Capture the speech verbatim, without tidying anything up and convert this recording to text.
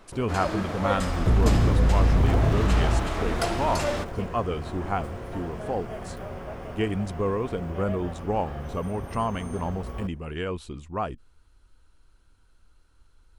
Still happen that the man whose work was partially erroneous trades far than others who have fewer faults. Gainsborough's and Reynolds' wrongs are more charming than almost anybody else's right.